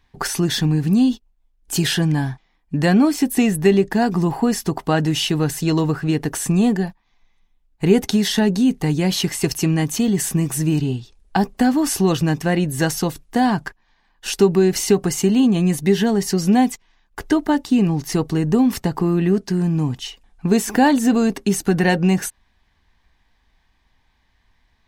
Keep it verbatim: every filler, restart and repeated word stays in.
слышимый в ней, тишина. Доносится издалека глухой стук падающего с еловых веток снега, редкие шаги таящихся в темноте лесных зверей. Оттого сложно отворить засов так, чтобы все поселение не сбежалось узнать, кто покинул теплый дом в такую лютую ночь. Выскальзывают из-под родных